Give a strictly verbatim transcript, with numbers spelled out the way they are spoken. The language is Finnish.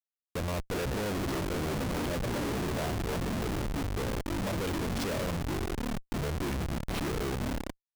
ja mä ajattelen, että mahdollisuuksia on.